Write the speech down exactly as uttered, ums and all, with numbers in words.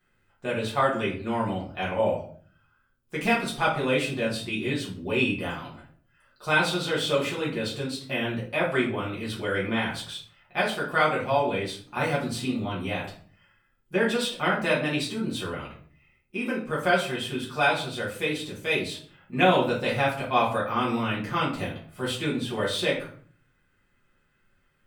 That is hardly normal at all. The campus population density is way down. Classes are socially distanced and everyone is wearing masks. As for crowded hallways, I haven't seen one yet. There just aren't that many students around. Even professors whose classes are face-to-face know that they have to offer online content for students who are sick